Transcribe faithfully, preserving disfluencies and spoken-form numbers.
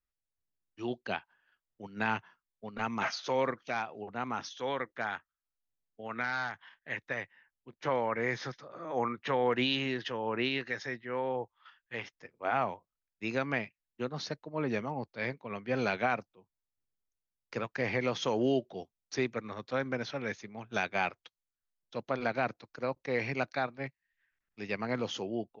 yuca, una, una mazorca, una mazorca, una, este, un chorizo, un chorizo, chorizo, qué sé yo, este, wow, dígame, yo no sé cómo le llaman ustedes en Colombia el lagarto, creo que es el osobuco, sí, pero nosotros en Venezuela le decimos lagarto, sopa de lagarto, creo que es la carne, le llaman el osobuco.